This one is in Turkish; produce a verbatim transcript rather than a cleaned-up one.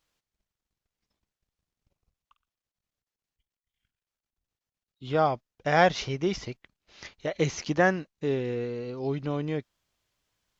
Ya eğer şeydeysek, ya eskiden eee oyun oynuyor